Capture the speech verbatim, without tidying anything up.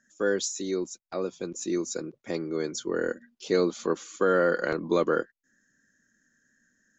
Fur seals, elephant seals and penguins were killed for fur and blubber.